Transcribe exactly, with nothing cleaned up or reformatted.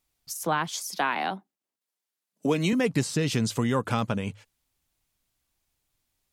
slash style. When you make decisions for your company,